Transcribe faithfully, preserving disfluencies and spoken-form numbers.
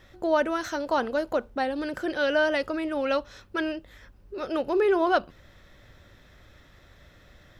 กลัวด้วยครั้งก่อนก็กดไปแล้วมันขึ้นเออร์เลอร์อะไรก็ไม่รู้แล้วมันหนูก็ไม่รู้ว่าแบบ